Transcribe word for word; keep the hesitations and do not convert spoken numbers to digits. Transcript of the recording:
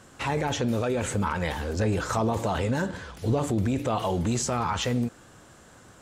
حاجة عشان نغير في معناها، زي خلطة هنا وضافوا بيطة أو بيصة عشان